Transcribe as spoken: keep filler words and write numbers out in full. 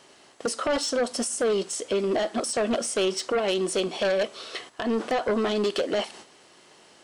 There's quite a lot of seeds in, uh, not sorry, not seeds, grains in here, and that will mainly get left